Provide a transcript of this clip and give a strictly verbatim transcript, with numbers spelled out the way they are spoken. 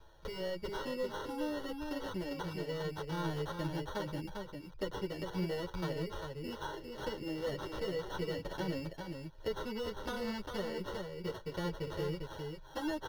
The gratuitous small Christmas was Alice and her cousin, but she went from their place. She certainly was curious she went to Annie, but she was buying her clothes, which was advocacy, and that's